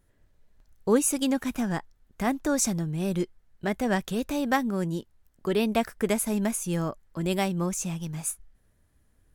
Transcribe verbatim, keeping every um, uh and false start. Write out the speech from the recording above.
お急ぎの方は担当者のメールまたは携帯番号にご連絡くださいますようお願い申し上げます。